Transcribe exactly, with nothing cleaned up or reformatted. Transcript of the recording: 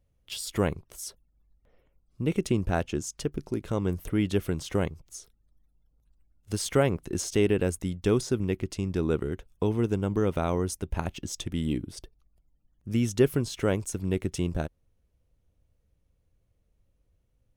Strengths. Nicotine patches typically come in three different strengths. The strength is stated as the dose of nicotine delivered over the number of hours the patch is to be used. These different strengths of nicotine patches